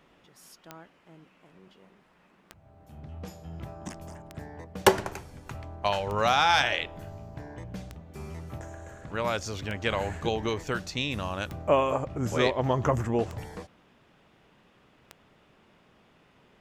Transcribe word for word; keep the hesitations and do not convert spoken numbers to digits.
Just start an engine. All right. Realized I was gonna get a Golgo thirteen on it. Uh, so I'm uncomfortable.